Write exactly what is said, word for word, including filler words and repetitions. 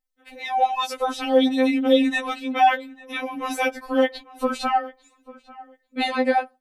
And the L one was the first hire that he made, and then looking back, the L one was that the correct first hire? Man, I got